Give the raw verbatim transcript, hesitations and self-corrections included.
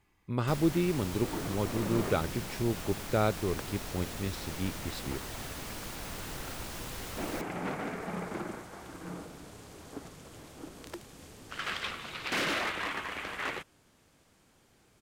مہابودھی مٔنٛدرُک موٗجوٗدٕ ڈھانچہٕ چھُ گپتا دور کہِ پوٗنٛژمہِ صٔدی عیسوی یُک۔